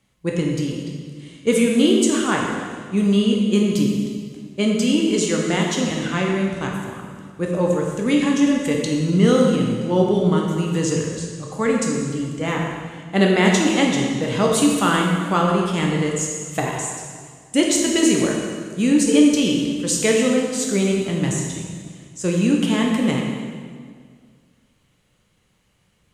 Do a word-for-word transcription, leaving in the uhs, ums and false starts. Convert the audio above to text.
with Indeed. If you need to hire, you need Indeed. Indeed is your matching and hiring platform with over three hundred fifty million global monthly visitors, according to Indeed data, and a matching engine that helps you find quality candidates fast. Ditch the busy work. Use Indeed for scheduling, screening, and messaging so you can connect